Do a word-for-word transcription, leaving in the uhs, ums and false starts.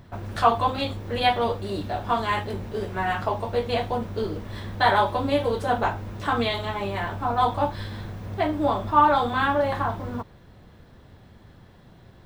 เขาก็ไม่เรียกเราอีกอะพองานอื่นๆมาเขาก็ไปเรียกคนอื่นแต่เราก็ไม่รู้จะแบบทำยังไงอะเพราะเราก็เป็นห่วงพ่อเรามากเลยค่ะคุณหมอ